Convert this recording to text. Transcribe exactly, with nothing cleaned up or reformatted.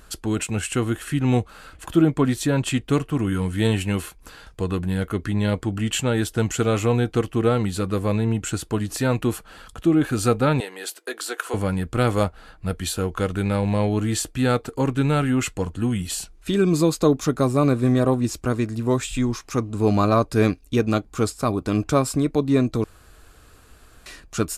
społecznościowych filmu, w którym policjanci torturują więźniów. Podobnie jak opinia publiczna, jestem przerażony torturami zadawanymi przez policjantów, których zadaniem jest egzekwowanie prawa, napisał kardynał Maurice Piat, ordynariusz Port Louis. Film został przekazany wymiarowi sprawiedliwości już przed dwoma laty, jednak przez cały ten czas nie podjęto Przed